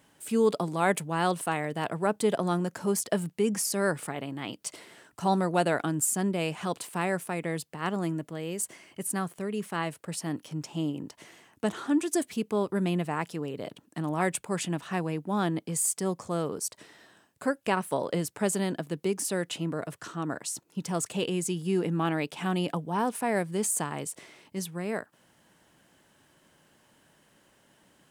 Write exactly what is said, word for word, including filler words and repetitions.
fueled a large wildfire that erupted along the coast of Big Sur Friday night. Calmer weather on Sunday helped firefighters battling the blaze. It's now thirty-five percent contained. But hundreds of people remain evacuated, and a large portion of Highway one is still closed. Kirk Gaffel is president of the Big Sur Chamber of Commerce. He tells K A Z U in Monterey County a wildfire of this size is rare.